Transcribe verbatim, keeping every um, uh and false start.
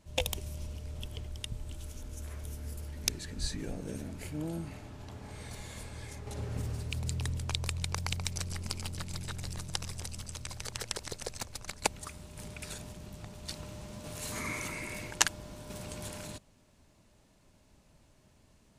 You guys can see all that info.